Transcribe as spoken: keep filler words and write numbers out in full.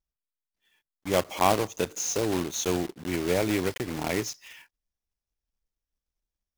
We are part of that soul, so we rarely recognize